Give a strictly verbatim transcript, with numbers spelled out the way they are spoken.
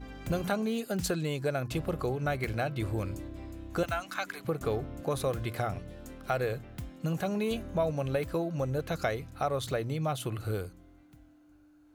नोंथांनि ओनसोलनि गोनांथिफोरखौ नागिरना दिहुन, गोनां खाख्रिफोरखौ गसर दिखां, आरो नोंथांनि मावमोनलाइखौ मोन्नो थाखाय आर'जलाइनि मासुल हो।